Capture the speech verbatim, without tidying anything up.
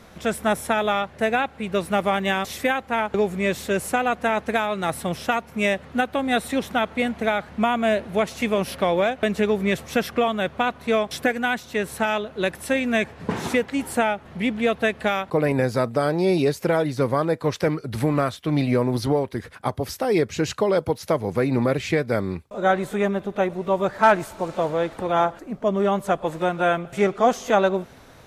Nowoczesna sala terapii, doznawania świata, również sala teatralna, są szatnie. Natomiast już na piętrach mamy właściwą szkołę. Będzie również przeszklone patio, czternaście sal lekcyjnych, świetlica, biblioteka. Kolejne zadanie jest realizowane kosztem dwunastu milionów złotych, a powstaje przy szkole podstawowej numer siedem. Realizujemy tutaj budowę hali sportowej, która imponująca pod względem wielkości, ale